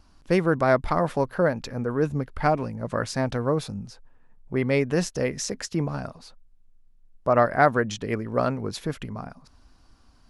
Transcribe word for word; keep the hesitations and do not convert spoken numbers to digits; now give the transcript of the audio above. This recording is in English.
Favored by a powerful current and the rhythmic paddling of our Santa Rosans, we made this day sixty miles, but our average daily run was fifty miles.